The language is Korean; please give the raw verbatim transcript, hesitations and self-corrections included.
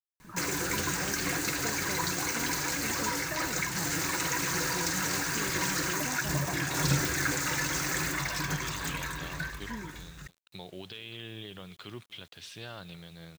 뭐 오 대 일 이런 그룹 필라테스야? 아니면은